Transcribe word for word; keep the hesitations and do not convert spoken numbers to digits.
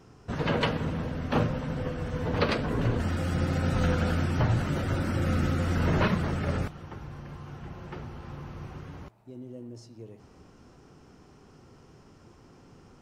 Yenilenmesi gerek.